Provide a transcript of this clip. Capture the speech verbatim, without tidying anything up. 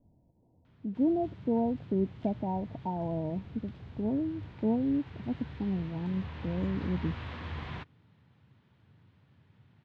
Do make sure to check out our is it story stories. If I could find one story, it would be